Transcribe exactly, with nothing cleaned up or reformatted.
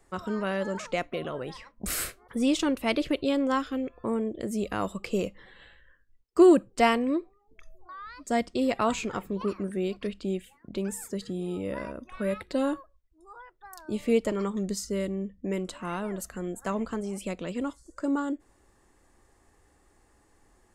machen, weil sonst sterbt ihr, glaube ich. Pff. Sie ist schon fertig mit ihren Sachen und sie auch, okay. Gut, dann seid ihr auch schon auf einem guten Weg durch die Dings, durch die äh, Projekte. Ihr fehlt dann noch ein bisschen mental und das kann, darum kann sie sich ja gleich noch kümmern.